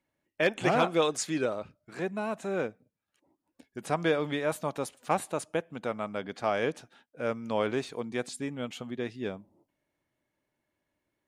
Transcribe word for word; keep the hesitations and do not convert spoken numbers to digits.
Endlich ah. haben wir uns wieder. Renate. Jetzt haben wir irgendwie erst noch das, fast das Bett miteinander geteilt, ähm, neulich, und jetzt sehen wir uns schon wieder hier.